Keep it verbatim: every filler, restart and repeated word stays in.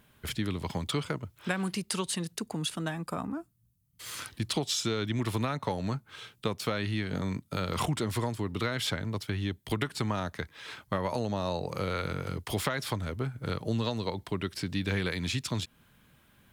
Die willen we gewoon terug hebben. Waar moet die trots in de toekomst vandaan komen? Die trots uh, die moet er vandaan komen dat wij hier een uh, goed en verantwoord bedrijf zijn. Dat we hier producten maken waar we allemaal uh, profijt van hebben. Uh, onder andere ook producten die de hele energietransitie